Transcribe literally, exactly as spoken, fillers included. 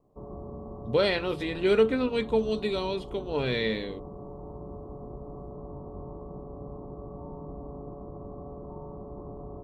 Bueno, sí, yo creo que eso es muy común, digamos, como de...